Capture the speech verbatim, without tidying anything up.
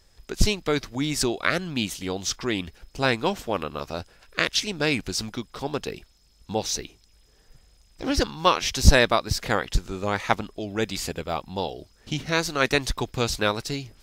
but seeing both Weasel and Measley on screen playing off one another actually made for some good comedy. Mossy. There isn't much to say about this character that I haven't already said about Mole. He has an identical personality,